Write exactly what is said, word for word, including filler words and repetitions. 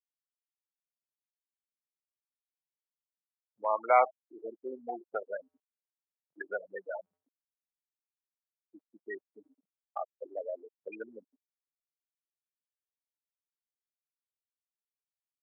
मामला इधर को मूव कर रहे हैं, इधर हमें जाना आप लगा लो